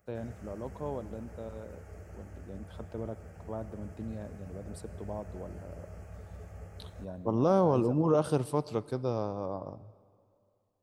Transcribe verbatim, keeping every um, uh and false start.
يعني في العلاقة، ولا انت ولا يعني انت خدت بالك بعد ما الدنيا، يعني بعد ما سبتوا بعض، ولا يعني والله، عايز والامور اخر فتره كده